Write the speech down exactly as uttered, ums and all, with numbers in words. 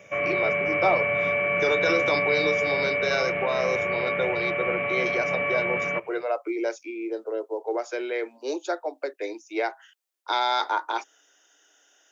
y más visitados. Creo que lo están poniendo sumamente adecuado, sumamente bonito. Creo que ya Santiago se está poniendo las pilas y dentro de poco va a hacerle mucha competencia a, a, a